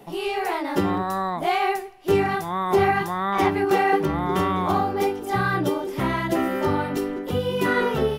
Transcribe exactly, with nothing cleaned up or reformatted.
here and a there, here a there a everywhere. Old MacDonald had a farm, E I E